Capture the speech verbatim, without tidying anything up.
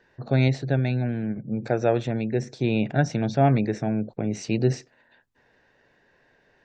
Conheço também um, um casal de amigas que, assim, não são amigas, são conhecidas,